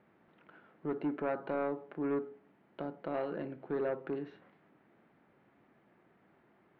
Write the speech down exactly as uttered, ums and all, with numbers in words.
Roti Prata, Pulut Tatal and Kueh Lapis